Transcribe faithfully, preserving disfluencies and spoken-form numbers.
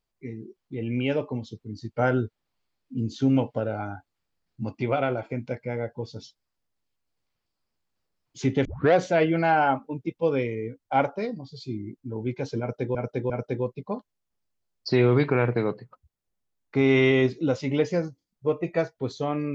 el, el miedo como su principal insumo para motivar a la gente a que haga cosas. Si te fijas, hay una, un tipo de arte, no sé si lo ubicas, el arte, arte, arte gótico, Sí, ubico el arte gótico. que las iglesias góticas pues son